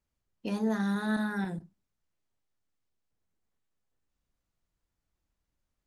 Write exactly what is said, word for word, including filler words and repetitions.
原来